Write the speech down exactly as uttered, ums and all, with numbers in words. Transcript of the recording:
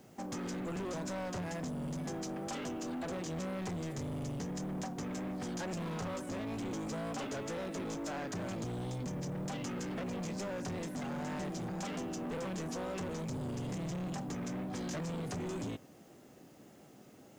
Olúwa cover me, I beg you no leave me. I know I offend you, but I beg you pardon me. Enemy just dey fight me, they want to follow me. And if you